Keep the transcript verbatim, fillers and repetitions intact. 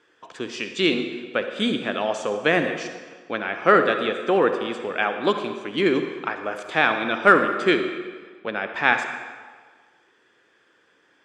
to Shi Jin, but he had also vanished. When I heard that the authorities were out looking for you, I left town in a hurry too. When I passed